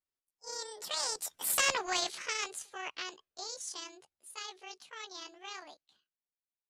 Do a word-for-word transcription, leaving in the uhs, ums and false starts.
Intrigued, Sunwave hunts for an ancient Cybertronian relic.